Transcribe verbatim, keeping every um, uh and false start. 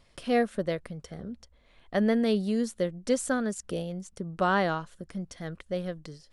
care for their contempt, and then they use their dishonest gains to buy off the contempt they have deserved.